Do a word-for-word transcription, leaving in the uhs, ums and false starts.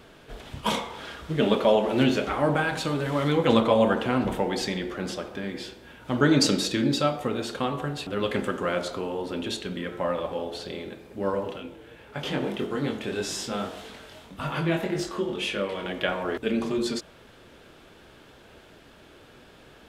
We're gonna look all over, and there's the Auerbachs over there. I mean, we're gonna look all over town before we see any prints like these. I'm bringing some students up for this conference. They're looking for grad schools and just to be a part of the whole scene and world. And I can't wait to bring them to this. Uh, I mean, I think it's cool to show in a gallery that includes this